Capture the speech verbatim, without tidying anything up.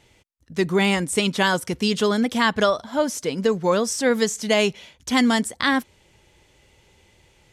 The Grand Saint Giles Cathedral in the capital hosting the royal service today, ten months after